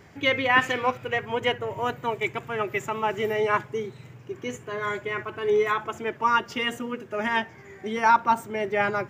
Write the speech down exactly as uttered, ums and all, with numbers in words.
के भी ऐसे मुख्तलिफ, मुझे तो औरतों के कपड़ों की समझ ही नहीं आती कि किस तरह के हैं, पता नहीं ये आपस में पाँच छः सूट तो हैं, ये आपस में जो है ना